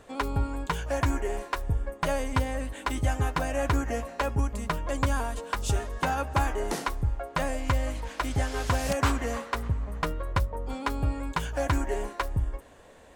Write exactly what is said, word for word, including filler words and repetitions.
Mm, edude, yeah yeah. Ijanga kwere dude, e booty, e nyash, shake your body. Yeah yeah. Ijanga kwere dude.